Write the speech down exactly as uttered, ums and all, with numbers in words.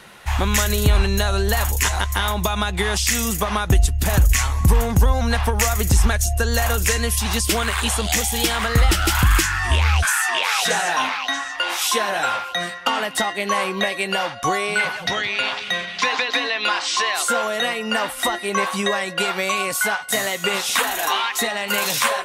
My money on another level. I, I don't buy my girl shoes, buy my bitch a pedal. Vroom, vroom, that Ferrari just matches stilettos. And if she just wanna eat some pussy, I'ma let her. Yikes, yikes. Shut up, shut up. All that talking ain't making no bread. Feel, feel, feeling myself. So it ain't no fucking if you ain't giving in. Suck, tell that bitch, shut up. Tell that nigga, shut up.